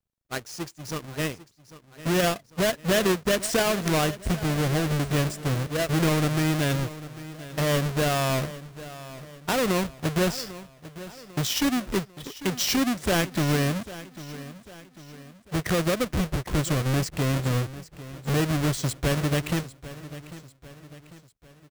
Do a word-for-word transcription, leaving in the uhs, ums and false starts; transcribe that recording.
like sixty-something games. Yeah, that that is, that sounds like people were holding against them. Yep. You know what I mean? And and uh, I don't know. I guess it shouldn't it, it shouldn't factor in because other people, Chris, are missed games or maybe were suspended. I can't.